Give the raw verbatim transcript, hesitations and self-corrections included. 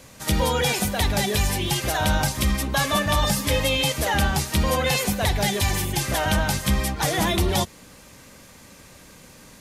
Por esta callecita, vámonos vidita, por esta callecita, al año.